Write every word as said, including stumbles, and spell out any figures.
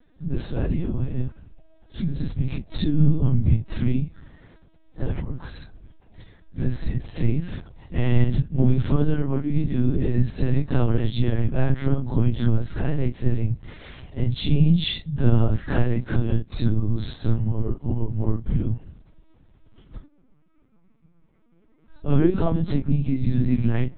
this audio wave chooses M E two or M E three networks. Let's hit save, and moving further, what we do is setting our N G I background, going to a skylight setting, and change the skylight color to some more or more blue. A very common technique is using light